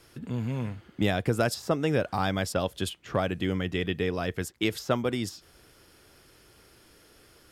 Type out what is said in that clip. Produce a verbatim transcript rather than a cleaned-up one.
Mm-hmm. Yeah, because that's something that I myself just try to do in my day-to-day life is if somebody's